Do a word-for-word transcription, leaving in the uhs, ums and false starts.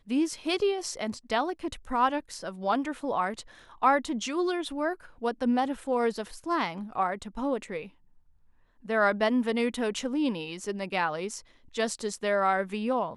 These hideous and delicate products of wonderful art are to jewelers' work what the metaphors of slang are to poetry. There are Benvenuto Cellinis in the galleys, just as there are Villons.